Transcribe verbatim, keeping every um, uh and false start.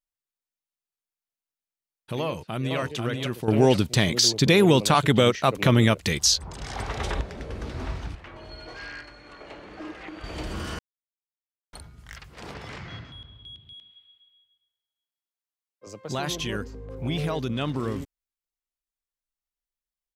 Hello, I'm the art director for World of Tanks. Today we'll talk about upcoming updates. Last year, we held a number of